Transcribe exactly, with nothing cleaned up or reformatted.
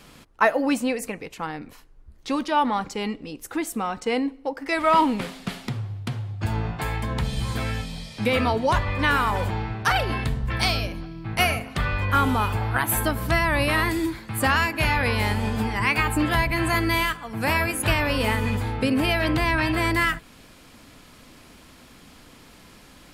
I always knew it was going to be a triumph. George R. Martin meets Chris Martin. What could go wrong? Game of what now? Aye, eh, eh. I'm a Rastafarian, Targaryen. I got some dragons and they're very scary and been here and there and then I